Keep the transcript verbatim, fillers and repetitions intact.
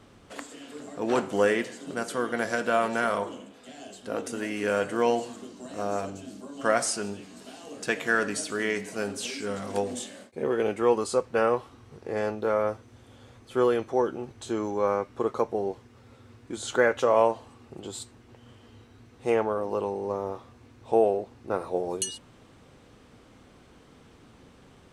a wood blade, and that's where we're going to head down now, down to the uh, drill um, press and take care of these three eighths inch uh, holes. Okay, we're going to drill this up now, and uh, it's really important to uh, put a couple, use a scratch awl and just hammer a little uh, hole, not a hole, just